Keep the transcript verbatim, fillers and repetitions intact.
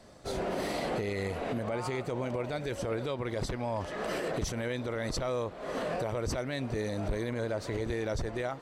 Eh, me parece que esto es muy importante, sobre todo porque hacemos, es un evento organizado transversalmente entre gremios de la C G T y de la C T A.